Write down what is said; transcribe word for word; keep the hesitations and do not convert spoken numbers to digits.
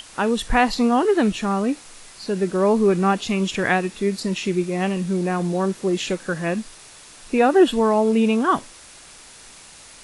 "I was passing on to them, Charlie," said the girl who had not changed her attitude since she began and who now mournfully shook her head. "The others were all leading up."